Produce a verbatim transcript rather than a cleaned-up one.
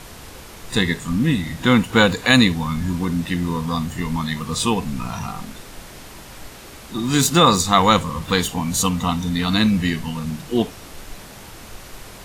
Take it from me, don't bet anyone who wouldn't give you a run for your money with a sword in their hand. This does, however, place one sometimes in the unenviable and awkward